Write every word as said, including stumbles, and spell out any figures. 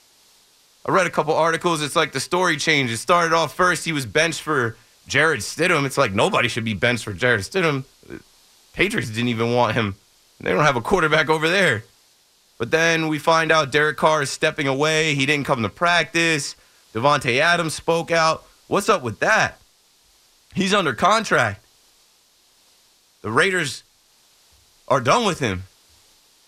I read a couple articles. It's like the story changed. It started off first, he was benched for Jarrett Stidham. It's like nobody should be benched for Jarrett Stidham. Patriots didn't even want him. They don't have a quarterback over there. But then we find out Derek Carr is stepping away. He didn't come to practice. Devontae Adams spoke out. What's up with that? He's under contract. The Raiders are done with him.